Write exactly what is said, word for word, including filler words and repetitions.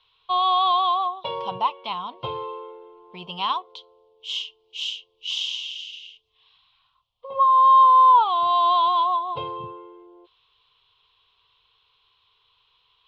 Come back down. Breathing out. Shh, shh, shh.